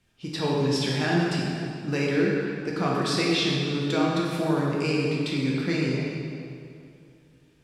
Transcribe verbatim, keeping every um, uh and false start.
he told Mister Hannity. Later, the conversation moved on to foreign aid to Ukraine.